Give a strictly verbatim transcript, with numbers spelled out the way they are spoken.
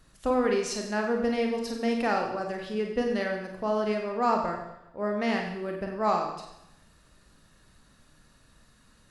Authorities had never been able to make out whether he had been there in the quality of a robber or a man who had been robbed.